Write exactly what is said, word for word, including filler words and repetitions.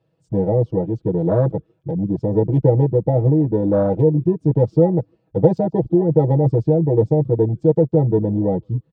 Itinérants ou à risque de l'être. La Nuit des sans-abri permet de parler de la réalité de ces personnes. Vincent Courteau, intervenant social pour le Centre d'amitié autochtone de Maniwaki.